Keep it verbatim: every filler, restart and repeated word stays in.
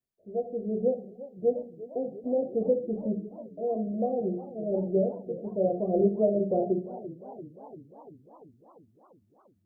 Tu vois ce que je veux dire? Donc, au final, peut-être que c'est un mal pour un bien, parce que ça va faire un nettoyage d'un peu.